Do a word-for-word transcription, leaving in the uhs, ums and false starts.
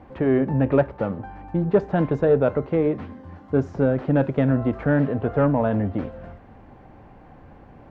to neglect them. You just tend to say that, okay, this uh, kinetic energy turned into thermal energy.